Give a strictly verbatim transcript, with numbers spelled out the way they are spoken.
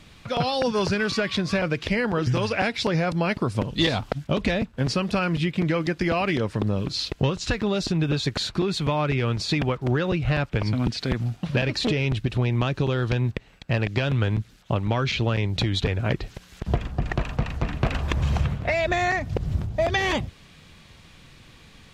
All of those intersections have the cameras. Those actually have microphones. Yeah. Okay. And sometimes you can go get the audio from those. Well, let's take a listen to this exclusive audio and see what really happened. So unstable. That exchange between Michael Irvin and a gunman on Marsh Lane Tuesday night. Hey, man. Hey, man.